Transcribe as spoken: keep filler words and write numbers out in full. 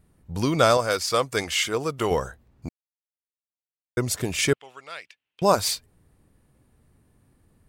Blue Nile has something she'll adore. Items can ship overnight. Plus,